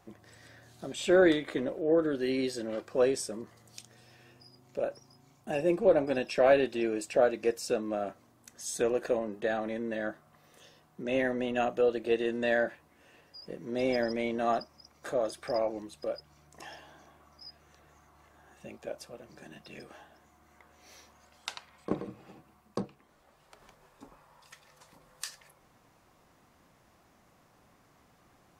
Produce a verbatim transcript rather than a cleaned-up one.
I'm sure you can order these and replace them, but I think what I'm going to try to do is try to get some uh, silicone down in there. May or may not be able to get in there. It may or may not cause problems, but I think that's what I'm going to do.